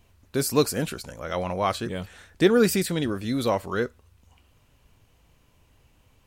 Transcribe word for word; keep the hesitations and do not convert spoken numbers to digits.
this looks interesting. Like, I want to watch it. Yeah. Didn't really see too many reviews off rip.